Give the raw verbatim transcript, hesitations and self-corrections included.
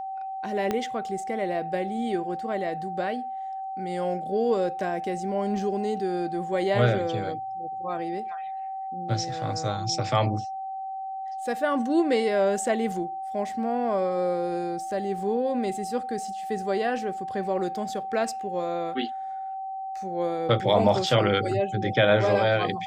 À l'aller, je crois que l'escale elle est à Bali et au retour elle est à Dubaï. Mais en gros, euh, t'as quasiment une journée de, de voyage Ouais, ok, euh, ouais. pour, pour arriver. Ouais, Mais ça fait un, euh, ça, ça fait un bout. ça fait un bout, mais euh, ça les vaut. Franchement, euh, ça les vaut. Mais c'est sûr que si tu fais ce voyage, il faut prévoir le temps sur place pour, euh, Oui. pour, euh, Ouais, pour pour rendre amortir le, le voyage. le décalage Voilà, pour horaire et avoir